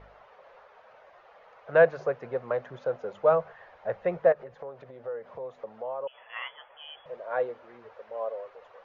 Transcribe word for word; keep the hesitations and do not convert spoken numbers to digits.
And I'd just like to give my two cents as well. I think that it's going to be very close to model, and I agree with the model on this one.